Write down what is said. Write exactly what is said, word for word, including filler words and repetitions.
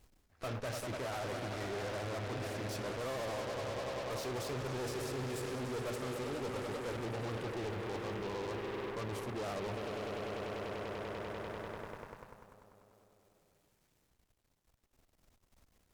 fantasticare, quindi era un po' difficile, però facevo sempre delle sessioni di studio abbastanza lunghe perché perdevo molto tempo quando, quando studiavo.